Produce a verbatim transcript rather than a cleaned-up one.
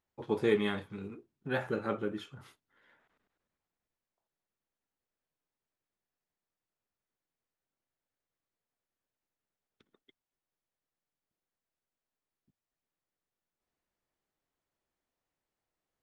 خطوتين يعني في الرحلة الهبلة دي شوية.